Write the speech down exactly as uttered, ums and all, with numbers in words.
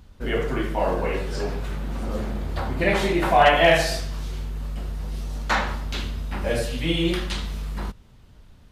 We are pretty far away, so we can actually define S as V